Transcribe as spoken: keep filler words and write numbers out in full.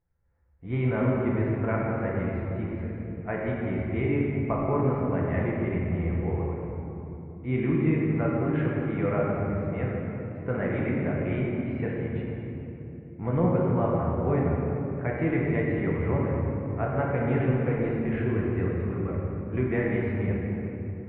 Ей на руки без страха садились птицы, а дикие звери покорно склоняли перед нею головы. И люди, заслышав ее радостный смех, становились добрей и сердечней. Много славных воинов хотели взять ее в жены, однако неженка не спешила сделать выбор, любя весь мир.